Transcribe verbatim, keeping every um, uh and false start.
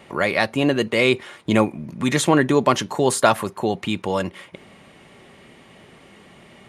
right? At the end of the day, you know, we just want to do a bunch of cool stuff with cool people. And